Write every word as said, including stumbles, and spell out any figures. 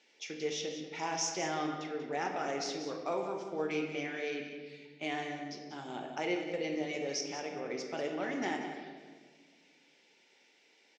tradition passed down through rabbis who were over forty, married, and uh, I didn't fit into any of those categories. But I learned that